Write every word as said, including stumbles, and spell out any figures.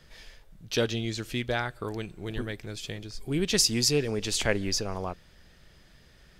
judging user feedback, or when when you're making those changes? We would just use it, and we just try to use it on a lot.